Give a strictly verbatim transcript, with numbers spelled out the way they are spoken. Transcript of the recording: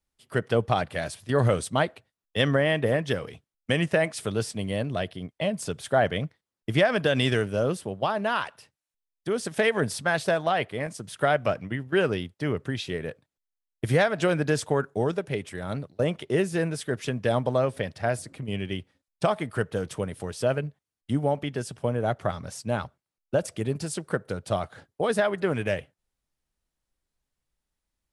Crypto Podcast with your hosts, Mike, Imran, and Joey. Many thanks for listening in, liking, and subscribing. If you haven't done either of those, well, why not? Do us a favor and smash that like and subscribe button. We really do appreciate it. If you haven't joined the Discord or the Patreon, link is in the description down below. Fantastic community, talking crypto twenty-four seven. You won't be disappointed, I promise. Now, let's get into some crypto talk. Boys, how we doing today?